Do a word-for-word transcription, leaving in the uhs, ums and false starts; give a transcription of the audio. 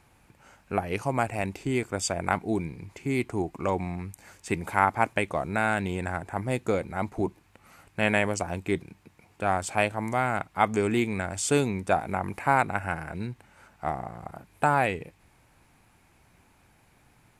ไหลเข้ามาแทนที่กระแสน้ำอุ่นที่ถูกลมสินค้าพัดไปก่อนหน้านี้นะฮะทำให้เกิดน้ำผุดในในภาษาอังกฤษจะใช้คำว่า upwelling นะซึ่งจะนำธาตุอาหารใต้